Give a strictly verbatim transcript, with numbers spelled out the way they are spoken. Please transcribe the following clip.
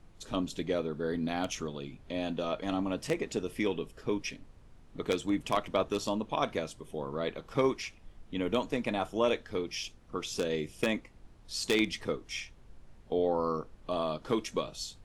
comes together very naturally, and uh, and I'm going to take it to the field of coaching, because we've talked about this on the podcast before, right? A coach, you know, don't think an athletic coach per se, think stagecoach or uh, coach bus.